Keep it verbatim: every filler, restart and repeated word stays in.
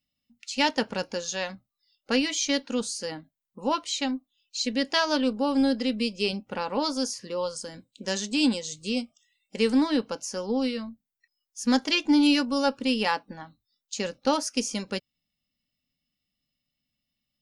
чья-то протеже, поющие трусы. В общем, щебетала любовную дребедень про розы, слезы, дожди не жди, ревную поцелую. Смотреть на нее было приятно, чертовски симпатично.